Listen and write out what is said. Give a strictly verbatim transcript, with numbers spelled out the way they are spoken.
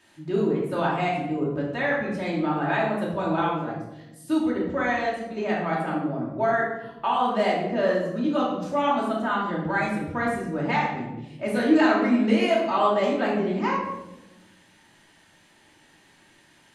do it, so I had to do it, but therapy changed my life. I went to the point where I was, like, super depressed, really had a hard time going to work, all of that, because when you go through trauma, sometimes your brain suppresses what happened, and so you gotta relive all of that. You be like, "Did it happen?"